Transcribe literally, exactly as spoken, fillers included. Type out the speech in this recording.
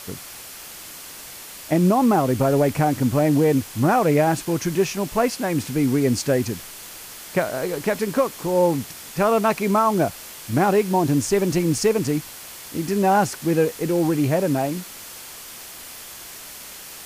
And non-Maori, by the way, can't complain when Maori asked for traditional place names to be reinstated. Ca uh, Captain Cook called Taranaki Maunga Mount Egmont in seventeen seventy. He didn't ask whether it already had a name.